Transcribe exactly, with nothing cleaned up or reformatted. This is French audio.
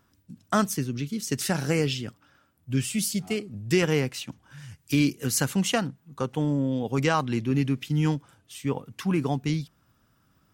un de ses objectifs, c'est de faire réagir, de susciter des réactions. Et ça fonctionne. Quand on regarde les données d'opinion sur tous les grands pays,